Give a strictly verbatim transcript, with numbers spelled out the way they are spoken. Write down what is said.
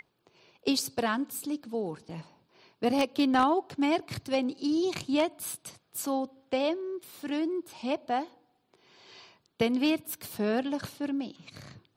ist das Bränzli geworden. Wer hat genau gemerkt, wenn ich jetzt zu dem Freund habe, dann wird es gefährlich für mich.